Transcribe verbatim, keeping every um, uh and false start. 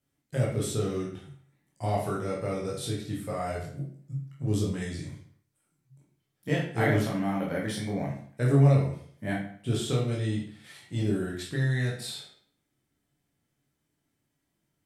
episode offered up out of that sixty-five was amazing. Yeah, I got something out of every single one. Every one of them. Yeah. Just so many, either experience,